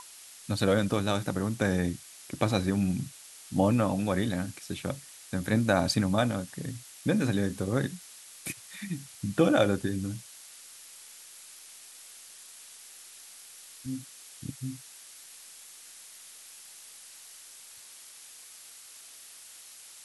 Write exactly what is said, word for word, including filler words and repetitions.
No se lo veo en todos lados esta pregunta de qué pasa si un mono o un gorila, qué sé yo, se enfrenta a sin humano, que ¿de dónde salió Víctor Roy? En todos lados lo estoy viendo.